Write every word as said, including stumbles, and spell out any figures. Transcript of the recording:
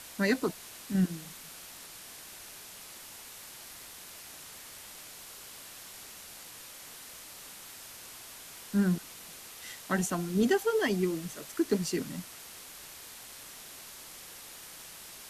ま、やっぱうん。うん。あれさ、もう乱さないようにさ、作って欲しいよね。